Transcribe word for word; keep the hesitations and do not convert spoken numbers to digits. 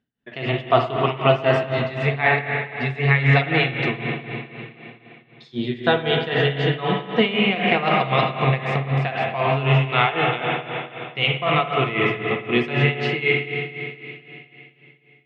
que a gente passou por um processo de desenra... desenraizamento, que justamente a gente não tem aquela uma conexão com certos povos originários, né? Tem com a natureza, então por isso a gente